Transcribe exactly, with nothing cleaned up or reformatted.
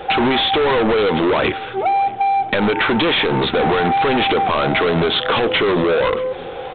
to restore a way of life and the traditions that were infringed upon during this culture war.